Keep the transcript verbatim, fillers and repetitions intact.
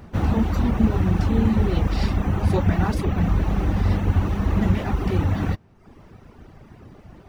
ข้อข้อมูลที่โฟร์ไปล่าสุดมันไม่อัปเดต